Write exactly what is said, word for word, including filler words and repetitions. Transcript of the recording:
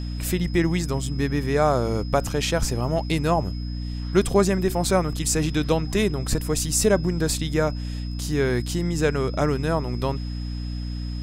Felipe Luis dans une B B V A euh, pas très chère, c'est vraiment énorme. Le troisième défenseur, donc il s'agit de Dante, donc cette fois-ci c'est la Bundesliga qui, euh, qui est mise à l'honneur, donc Dante